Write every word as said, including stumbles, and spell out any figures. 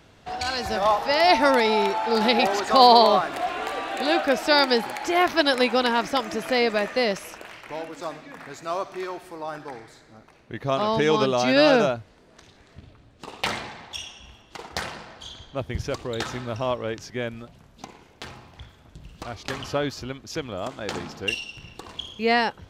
That is a very late call. Lucas Serm is definitely going to have something to say about this. Ball was on. There's no appeal for line balls. We can't oh appeal the line Dieu. either. Nothing separating the heart rates again. Aisling, so sim similar, aren't they, these two? Yeah.